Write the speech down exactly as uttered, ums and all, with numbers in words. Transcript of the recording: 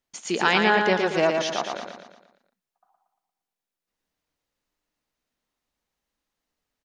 Ist sie einer der Reservestoffe?